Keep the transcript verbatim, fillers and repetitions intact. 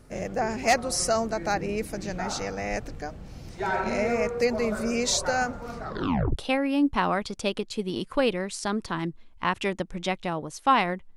é, da redução da tarifa de energia elétrica, é, tendo em vista... Carrying power to take it to the equator sometime after the projectile was fired